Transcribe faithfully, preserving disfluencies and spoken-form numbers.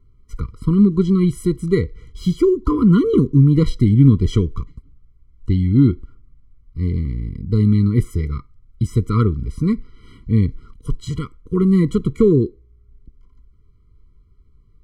その目次の一節で、批評家は何を生み出しているのでしょうかっていう、えー、題名のエッセイが一節あるんですね。えー、こちら、これね、ちょっと今日、